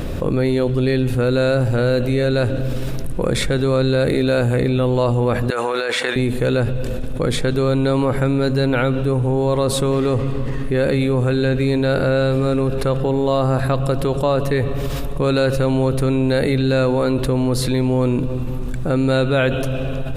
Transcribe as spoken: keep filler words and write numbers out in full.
ومن يضلل فلا هادي له، وأشهد أن لا إله إلا الله وحده لا شريك له، وأشهد أن محمدا عبده ورسوله. يا أيها الذين آمنوا اتقوا الله حق تقاته ولا تموتن إلا وأنتم مسلمون. أما بعد،